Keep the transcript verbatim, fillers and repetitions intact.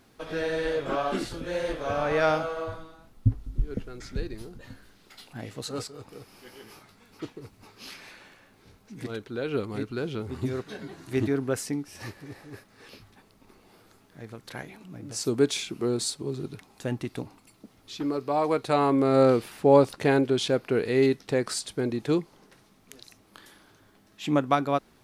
Vasudevaya. You're translating, huh? I was asked. My pleasure, my with, pleasure. With your, with your blessings, I will try my best. So which verse was it? twenty-two. Srimad Bhagavatam, uh, fourth canto, chapter eight, text twenty-two. Srimad Bhagavatam.